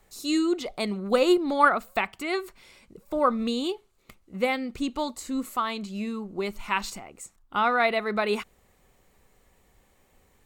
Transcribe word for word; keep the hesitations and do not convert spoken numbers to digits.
huge and way more effective for me than people to find you with hashtags. All right, everybody.